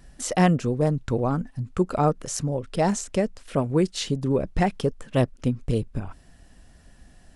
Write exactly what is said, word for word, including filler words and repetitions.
Andrew went to one and took out a small casket from which he drew a packet wrapped in paper.